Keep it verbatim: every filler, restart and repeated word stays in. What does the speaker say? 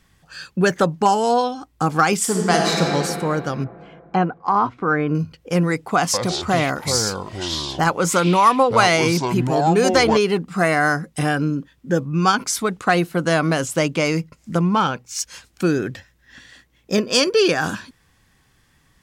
with a bowl of rice and vegetables for them, and offering in request of prayers. That was a normal way. People knew they needed prayer, and the monks would pray for them as they gave the monks food. In India,